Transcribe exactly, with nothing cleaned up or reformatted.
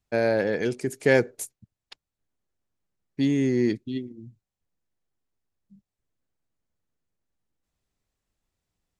آه الكيت كات. في في